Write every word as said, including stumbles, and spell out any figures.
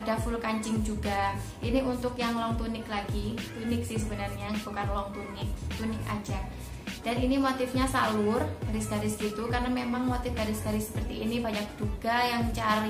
Ada full kancing juga. Ini untuk yang long tunik lagi, tunik sih sebenarnya, bukan long tunik, tunik aja. Dan ini motifnya salur, garis-garis gitu, karena memang motif garis-garis seperti ini banyak juga yang cari.